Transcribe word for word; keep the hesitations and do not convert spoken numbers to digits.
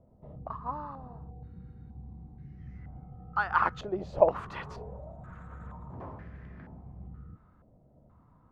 Oh. I actually solved it.